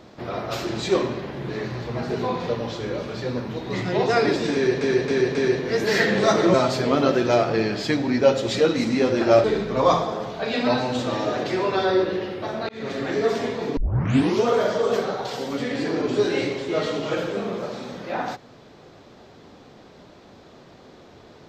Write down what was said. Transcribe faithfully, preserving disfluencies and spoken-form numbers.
La atención de justamente lo que estamos eh, apreciando nosotros. Este, eh, eh, eh, la semana de la eh, seguridad social y día de la del trabajo. Vamos a... ¿Qué hora hay? Como dicen ustedes, las mujeres.